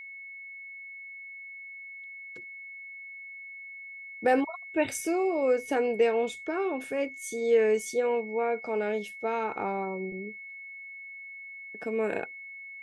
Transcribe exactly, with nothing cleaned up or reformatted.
Bah moi, perso, ça me dérange pas en fait si, euh, si on voit qu'on n'arrive pas à, comment,